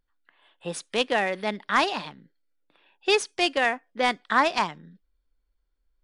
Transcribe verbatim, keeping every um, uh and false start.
He's bigger than I am. He's bigger than I am.